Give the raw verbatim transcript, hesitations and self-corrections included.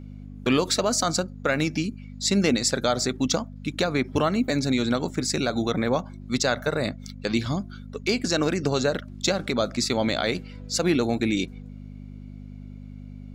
तो लोकसभा सांसद प्रणीति शिंदे ने सरकार से पूछा कि क्या वे पुरानी पेंशन योजना को फिर से लागू करने का विचार कर रहे हैं। यदि हाँ, तो एक जनवरी दो हज़ार चार के बाद की सेवा में आए सभी लोगों के लिए